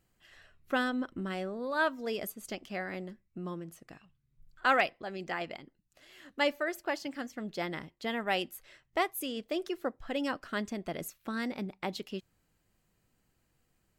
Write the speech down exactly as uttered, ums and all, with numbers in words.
from my lovely assistant Karen moments ago. All right, let me dive in. My first question comes from Jenna. Jenna writes, Betsy, thank you for putting out content that is fun and educational.